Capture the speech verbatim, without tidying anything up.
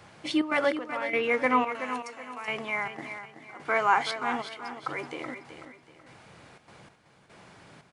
If you wear liquid liner, you're gonna want to line your upper lash line, which is right there.